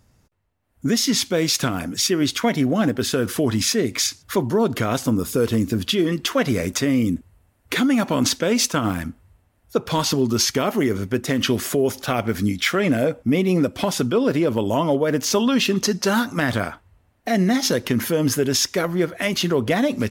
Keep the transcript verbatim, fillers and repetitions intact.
This is Space Time, Series twenty-one, Episode forty-six, for broadcast on the thirteenth of June twenty eighteen. Coming up on Space Time, the possible discovery of a potential fourth type of neutrino, meaning the possibility of a long-awaited solution to dark matter. And NASA confirms the discovery of ancient organic